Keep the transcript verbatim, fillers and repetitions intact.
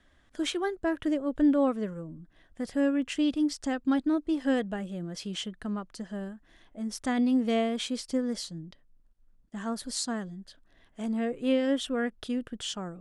So she went back to the open door of the room, that her retreating step might not be heard by him as he should come up to her, and standing there she still listened. The house was silent, and her ears were acute with sorrow.